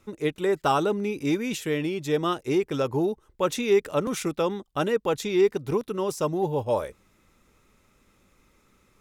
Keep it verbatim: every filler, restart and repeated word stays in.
એટલે તાલમની એવી શ્રેણી જેમાં એક લઘુ, પછી એક અનુશ્રુતમ અને પછી એક ધૃતનો સમૂહ હોય.